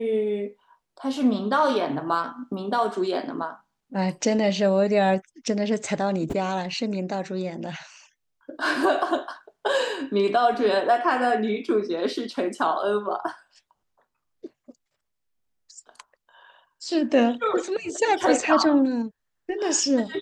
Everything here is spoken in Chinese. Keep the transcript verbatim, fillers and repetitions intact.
是他是明道演的吗？明道主演的吗？啊，真的是我有点儿，真的是踩到你家了，是明道主演的。明道主演，那他的女主角是陈乔恩吗？是的，我怎么一下就猜陈乔，中了？真的是。